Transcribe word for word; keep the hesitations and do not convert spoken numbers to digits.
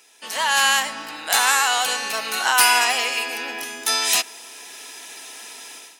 I'm out of my mind.